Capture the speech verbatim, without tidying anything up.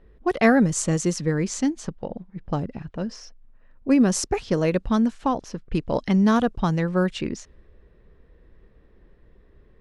"What Aramis says is very sensible," replied Athos. "We must speculate upon the faults of people, and not upon their virtues.